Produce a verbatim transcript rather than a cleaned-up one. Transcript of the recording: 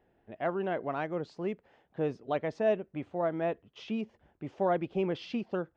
And every night when I go to sleep, because like I said, before I met Sheath, before I became a sheather,